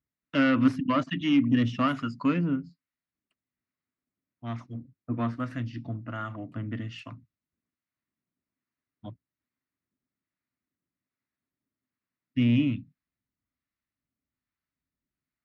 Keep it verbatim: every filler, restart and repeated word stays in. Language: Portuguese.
Ah, você gosta de brechó, essas coisas? Nossa, eu gosto bastante de comprar roupa em brechó. Sim,